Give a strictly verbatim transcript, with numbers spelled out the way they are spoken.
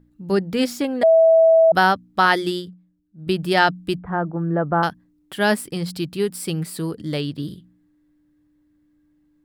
ꯕꯨꯗꯙꯤꯁꯠꯁꯤꯡꯅ ꯄꯥꯂꯤ ꯕꯤꯗ꯭ꯌꯥꯄꯤꯊꯒꯨꯝꯂꯕ ꯇ꯭ꯔꯁꯠ ꯏꯟꯁꯇꯤꯇ꯭ꯌꯨꯠꯁꯤꯡꯁꯨ ꯂꯩꯔꯤ꯫